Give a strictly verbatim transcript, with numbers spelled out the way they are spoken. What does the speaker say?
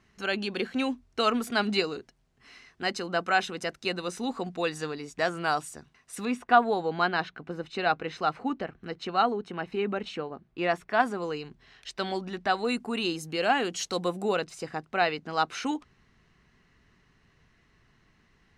Враги брехню, тормоз нам делают. Начал допрашивать, от Кедова слухом пользовались, дознался. С войскового монашка позавчера пришла в хутор, ночевала у Тимофея Борщева и рассказывала им, что, мол, для того и курей избирают, чтобы в город всех отправить на лапшу,